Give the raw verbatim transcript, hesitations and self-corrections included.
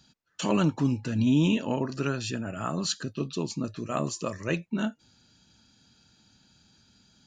Solen contenir ordres generals que tots els naturals del regne